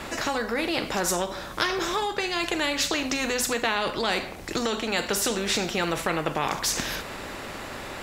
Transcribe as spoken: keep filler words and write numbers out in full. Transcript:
The color gradient puzzle, I'm hoping I can actually do this without like looking at the solution key on the front of the box.